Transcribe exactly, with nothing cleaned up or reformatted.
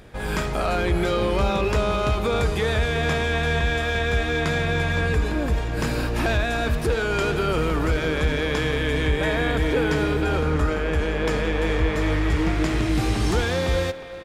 I know I'll love again after the rain. After the rain. rain.